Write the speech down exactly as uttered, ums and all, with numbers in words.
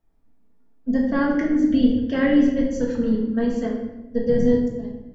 The falcon's beak carries bits of me, myself, the desert sky.